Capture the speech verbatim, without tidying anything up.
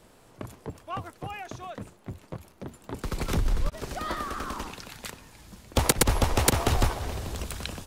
Brauche Feuerschutz!